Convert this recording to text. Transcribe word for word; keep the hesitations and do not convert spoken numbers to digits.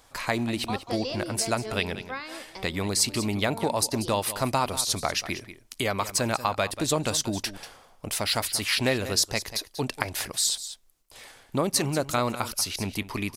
heimlich mit Booten ans Land bringen. Der junge Sito Minyanko aus dem Dorf Cambados zum Beispiel. Er macht seine Arbeit besonders gut und verschafft sich schnell Respekt und Einfluss. neunzehnhundertdreiundachtzig nimmt die Polizei